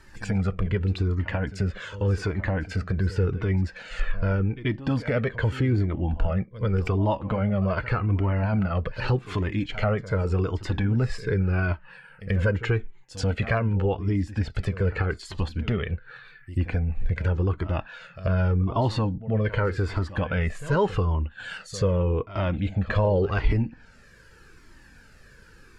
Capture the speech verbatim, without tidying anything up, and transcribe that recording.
things up and give them to the other characters. Only certain characters can do certain things. Um, it does get a bit confusing at one point when there's a lot going on. Like, I can't remember where I am now, but helpfully each character has a little to-do list in their inventory. So if you can't remember what these this particular character is supposed to be doing, you can you can have a look at that. Um, also, one of the characters has got a cell phone, so um, you can call a hint